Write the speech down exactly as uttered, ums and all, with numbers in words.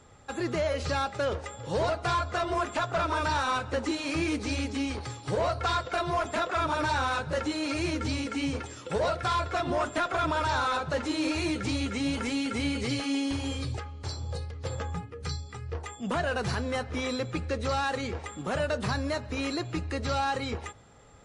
देशात होतात मोठ्या प्रमाणात जी जी जी होतात मोठ्या प्रमाणात जी जी जी होतात मोठ्या प्रमाणात जी जी जी जी जी जी भरड धान्यातील पीक ज्वारी भरड धान्यातील पीक ज्वारी